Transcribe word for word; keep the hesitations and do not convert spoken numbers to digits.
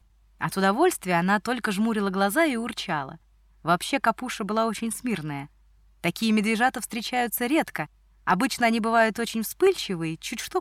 От удовольствия она только жмурила глаза и урчала. Вообще Капуша была очень смирная. Такие медвежата встречаются редко. Обычно они бывают очень вспыльчивые, чуть что